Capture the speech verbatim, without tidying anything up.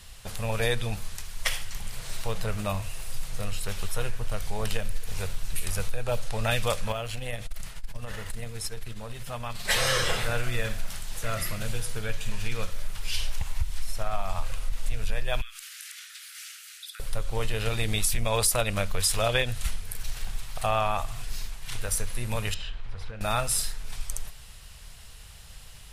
Na prvom redu potrebno, zato što je to crkva također, za, za teba ponajvažnije ono da ti njegovim svetim molitvama daruje carstvo nebesko i večni život. Sa tim željama također želim i svima ostalima koji slave, a da se ti moliš za sve nas